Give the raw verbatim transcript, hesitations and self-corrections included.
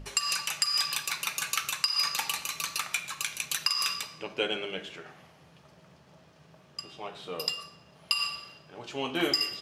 Dump that in the mixture, just like so. And what you want to do is